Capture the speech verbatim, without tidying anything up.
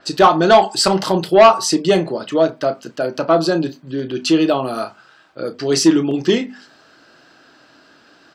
et cetera. Maintenant, cent trente-trois, c'est bien, quoi. Tu vois, tu n'as pas besoin de, de, de tirer dans la, euh, pour essayer de le monter.